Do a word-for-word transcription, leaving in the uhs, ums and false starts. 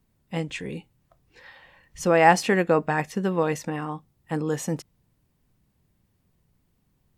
entry. So I asked her to go back to the voicemail and listen to